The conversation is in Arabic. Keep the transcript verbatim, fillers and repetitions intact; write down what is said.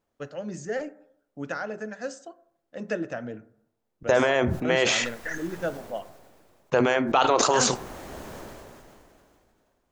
بتعوم ازاي وتعالى تاني حصه انت اللي تعمله بس تمام انا مش ماشي. هعلمك، اعمل لي كده ببعض. تمام بعد ما تخلص